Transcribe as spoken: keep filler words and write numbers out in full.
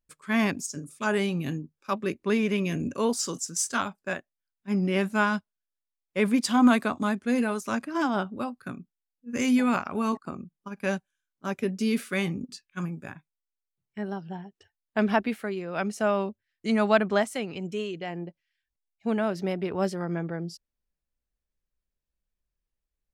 cramps and flooding and public bleeding and all sorts of stuff. But I never, every time I got my bleed, I was like, ah, welcome. There you are, welcome. Like a like a dear friend coming back. I love that. I'm happy for you. I'm so, you know, what a blessing indeed. And who knows, maybe it was a remembrance.